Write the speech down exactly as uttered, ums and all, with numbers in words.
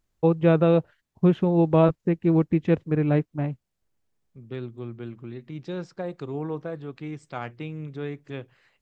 बहुत ज़्यादा खुश हूँ वो बात से कि वो टीचर्स मेरे लाइफ में आए। बिल्कुल बिल्कुल, ये टीचर्स का एक रोल होता है जो कि स्टार्टिंग जो एक